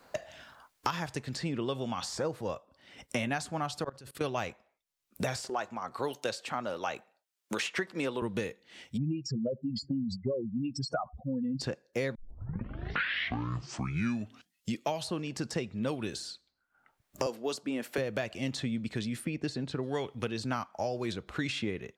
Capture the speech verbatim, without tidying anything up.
I have to continue to level myself up. And that's when I start to feel like that's like my growth that's trying to like restrict me a little bit. You need to let these things go. You need to stop pouring into every. For you, you also need to take notice of what's being fed back into you, because you feed this into the world, but it's not always appreciated.